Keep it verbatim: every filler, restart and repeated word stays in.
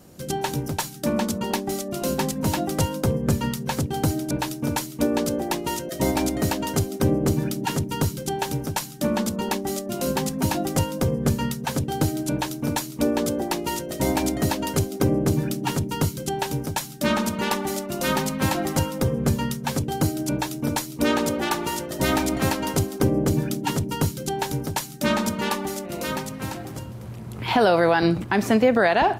Hello everyone, I'm Cynthia Beretta.